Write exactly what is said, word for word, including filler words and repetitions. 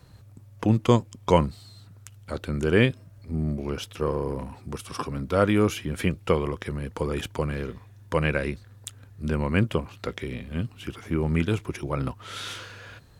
punto com. Atenderé vuestro, vuestros comentarios y, en fin, todo lo que me podáis poner, poner ahí. De momento, hasta que, ¿eh? si recibo miles, pues igual no.